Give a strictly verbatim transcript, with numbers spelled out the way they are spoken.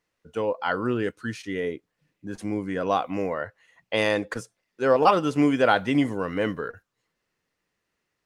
adult, I really appreciate this movie a lot more. And because there are a lot of this movie that I didn't even remember.